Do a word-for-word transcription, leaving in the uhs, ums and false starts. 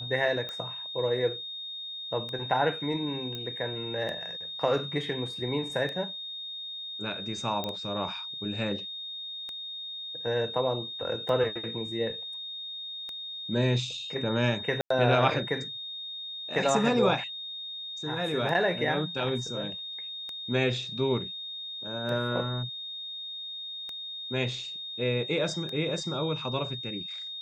اديها لك صح، قريب. طب انت عارف مين اللي كان قائد جيش المسلمين ساعتها؟ لا دي صعبة بصراحة، قولها لي. آه، طبعا ط- طارق بن زياد. ماشي كده تمام. كده كده واحد. كده كده احسبها واحد لي واحد. واحد. احسبها لي واحد، هحسبها لك انا يا عم، جاوبت اول هحسبها سؤال. لك. ماشي دوري. اتفضل. آه. ماشي، آه، ايه اسم ايه اسم اول حضارة في التاريخ؟